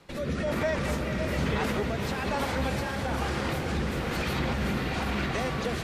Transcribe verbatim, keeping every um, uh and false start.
At kumatsada ng kumatsada. Then just